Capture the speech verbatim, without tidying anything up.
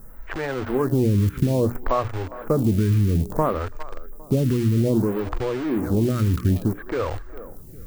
Each man is working on the smallest possible subdivision of the product. Doubling the number of employees will not increase its skill.